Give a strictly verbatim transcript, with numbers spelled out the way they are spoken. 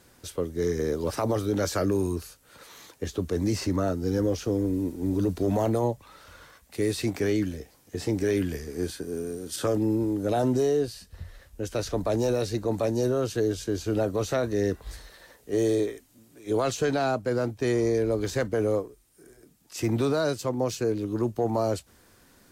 Porque gozamos de una salud estupendísima, tenemos un, un grupo humano que es increíble, es increíble. Es, eh, son grandes, nuestras compañeras y compañeros, es, es una cosa que eh, igual suena pedante lo que sea, pero sin duda somos el grupo más